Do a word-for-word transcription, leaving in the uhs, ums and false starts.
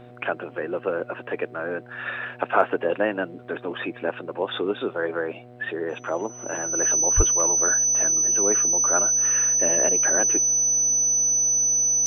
can't avail of a, of a ticket now and have passed the deadline and there's no seats left in the bus. So this is a very, very serious problem. And the likes of Muff is well over ten miles away from Muncrana. Uh, any parent who